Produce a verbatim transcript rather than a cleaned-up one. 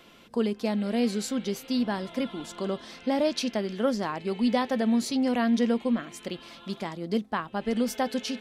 che hanno reso suggestiva al crepuscolo la recita del Rosario guidata da Monsignor Angelo Comastri, vicario del Papa per lo Stato cittadino.